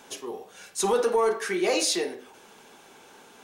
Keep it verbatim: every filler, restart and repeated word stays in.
rule. So with the word creation,